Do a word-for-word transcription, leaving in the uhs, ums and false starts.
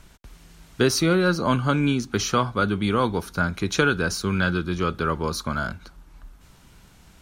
بسیاری از آنها نیز به شاه بد و بیراه گفتند که چرا دستور نداده جاده را باز کنند.